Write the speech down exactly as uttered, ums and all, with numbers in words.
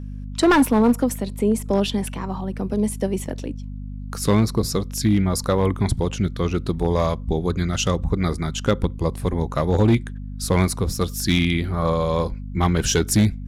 Čo má Slovensko v srdci spoločné s Kávaholikom? Poďme si to vysvetliť. K Slovensko v srdci má s Kávaholikom spoločné to, že to bola pôvodne naša obchodná značka pod platformou Kávoholik. Slovensko v srdci uh, máme všetci,